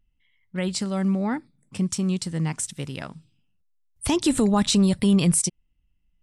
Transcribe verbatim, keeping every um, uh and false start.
Ready to learn more? Continue to the next video. Thank you for watching Yaqeen Institute.